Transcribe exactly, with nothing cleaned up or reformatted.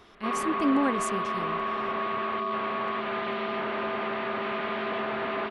I have something more to say to you.